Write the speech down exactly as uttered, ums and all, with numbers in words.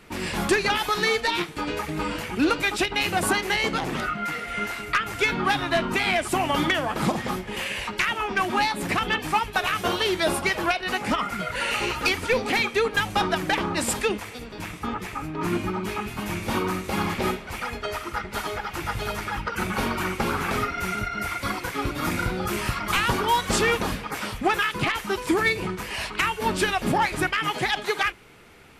Do y'all believe that? Look at your neighbor, say, neighbor, I'm getting ready to dance on a miracle. I don't know where it's coming from, but I believe it's getting ready to come. If you can't do nothing but the Baptist scoop, I want you, when I count to three, I want you to praise him. I don't care if you got